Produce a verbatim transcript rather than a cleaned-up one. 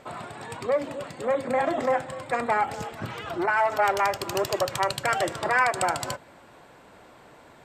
luôn luôn mẹ đấy mẹ cam bà lao và lao một của bậc thang cam để ra mà